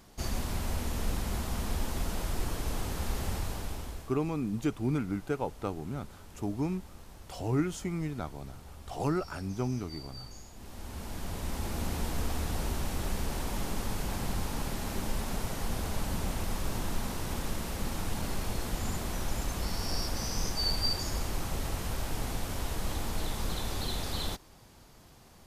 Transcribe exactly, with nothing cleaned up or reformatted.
그러면 이제 돈을 넣을 데가 없다 보면 조금 덜 수익률이 나거나 덜 안정적이거나